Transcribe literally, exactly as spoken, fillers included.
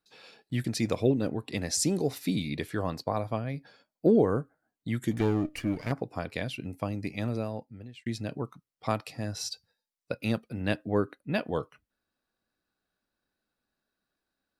You can see the whole network in a single feed if you're on Spotify, or you could go to Apple Podcasts and find the Anazal Ministries Network podcast, the A M P Network Network.